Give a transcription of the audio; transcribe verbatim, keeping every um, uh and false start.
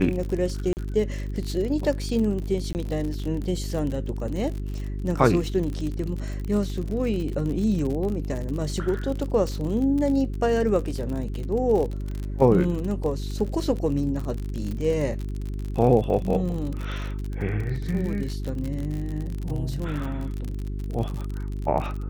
みんな暮らしていて、普通にタクシーの運転手みたいなその運転手さんだとかね、なんかはい。そういう人に聞いても、いやすごいあのいいよみたいな、まあ仕事とかはそんなにいっぱいあるわけじゃないけど、うはい。ん、なんかそこそこみんなハッピーで、はあはあはうあはん、あ。へそうでえ。したね。面白いなぁと思って。あ、あ、